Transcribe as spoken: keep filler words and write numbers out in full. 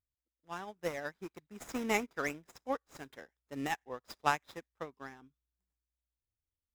While there, he could be seen anchoring SportsCenter, the network's flagship program.